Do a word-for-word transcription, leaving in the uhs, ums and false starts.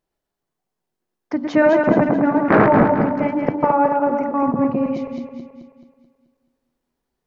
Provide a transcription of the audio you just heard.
The church would not hold the tenth part of the congregation.